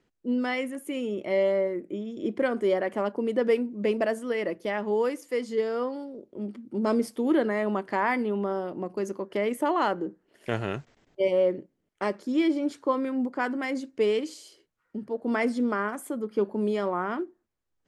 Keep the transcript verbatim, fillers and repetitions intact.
Mas assim, eh, e e pronto, e era aquela comida bem bem brasileira, que é arroz, feijão, um uma mistura, né, uma carne, uma uma coisa qualquer e salada. Aham. Eh, aqui a gente come um bocado mais de peixe, um pouco mais de massa do que eu comia lá.